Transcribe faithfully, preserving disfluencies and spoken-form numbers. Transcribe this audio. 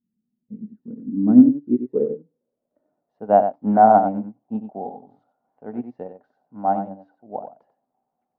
a squared minus b squared. So that nine equals thirty-six minus what?